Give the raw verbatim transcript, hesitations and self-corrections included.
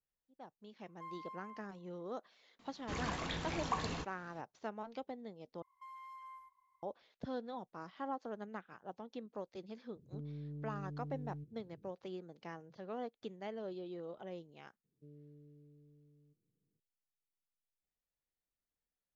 ที่แบบมีไขมันดีกับร่างกายเยอะ เพราะฉะนั้นน่ะ ถ้าเธอจะกินปลาแบบแซลมอนก็เป็น หนึ่ง ในตัว เธอนึกออกเปล่า ถ้าเราจะลดน้ำหนักอะ เราต้องกินโปรตีนให้ถึง อืปลาก็เป็นแบบ หนึ่ง ในโปรตีนเหมือนกัน เธอก็เลยกินได้เลยเยอะ ๆ อะไรอย่างเงี้ย